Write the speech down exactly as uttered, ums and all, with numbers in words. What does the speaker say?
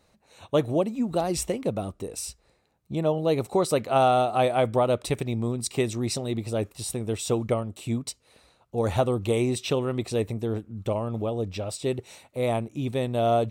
Like, what do you guys think about this? You know, like, of course, like, uh, I, I brought up Tiffany Moon's kids recently because I just think they're so darn cute. Or Heather Gay's children because I think they're darn well adjusted. And even uh,